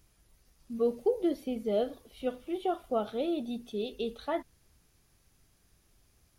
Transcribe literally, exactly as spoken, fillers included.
Beaucoup de ses œuvres furent plusieurs fois rééditées et traduites.